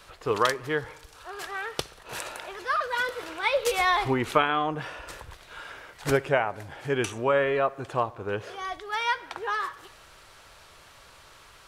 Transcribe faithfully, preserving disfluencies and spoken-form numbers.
To the right here. Uh-huh. If it goes around to the right here. We found the cabin. It is way up the top of this. Yeah, it's way up top.